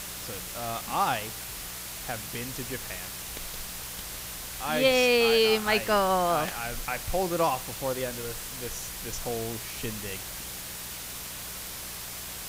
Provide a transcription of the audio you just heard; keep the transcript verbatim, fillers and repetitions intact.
So, uh, I have been to Japan. I, Yay, I, I, Michael! I, I, I pulled it off before the end of this this this whole shindig.